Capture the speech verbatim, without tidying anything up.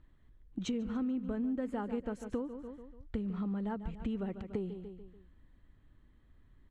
जेव्हा मी बंद जागेत असतो तेव्हा मला भीती वाटते.